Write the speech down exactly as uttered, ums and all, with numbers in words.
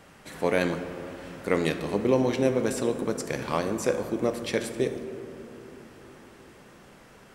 forem. Kromě toho bylo možné ve Veselokovecké hájence ochutnat čerstvě